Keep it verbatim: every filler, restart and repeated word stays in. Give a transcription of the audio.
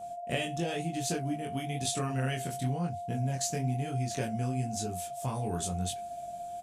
And uh, he just said, we need, we need to storm Area fifty-one. And next thing you knew, he's got millions of followers on this